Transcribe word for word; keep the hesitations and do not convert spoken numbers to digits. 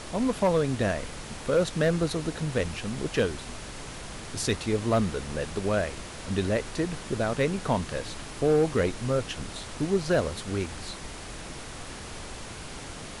On the following day, the first members of the convention were chosen. The City of London led the way, and elected, without any contest, four great merchants who were zealous Whigs.